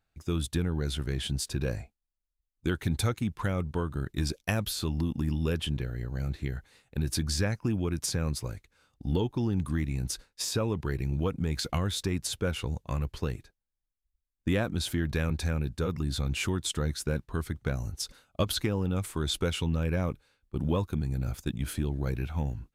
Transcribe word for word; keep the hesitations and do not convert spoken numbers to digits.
those dinner reservations today. Their Kentucky Proud Burger is absolutely legendary around here, and it's exactly what it sounds like. Local ingredients celebrating what makes our state special on a plate. The atmosphere downtown at Dudley's on Short strikes that perfect balance, upscale enough for a special night out, but welcoming enough that you feel right at home.